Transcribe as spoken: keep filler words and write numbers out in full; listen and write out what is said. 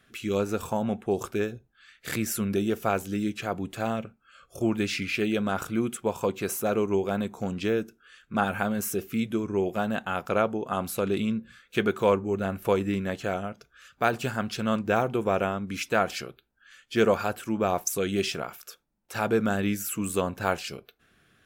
پیاز خام و پخته، خیسونده فضله کبوتر، خورده شیشه مخلوط با خاکستر و روغن کنجد، مرهم سفید و روغن عقرب و امثال این که به کار بردن فایده‌ای نکرد، بلکه همچنان درد و ورم بیشتر شد. جراحت رو به افزایش رفت. تب مریض سوزانتر شد.